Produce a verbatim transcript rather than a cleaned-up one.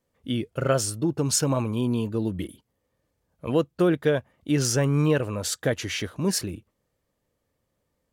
и раздутом самомнении голубей. Вот только из-за нервно скачущих мыслей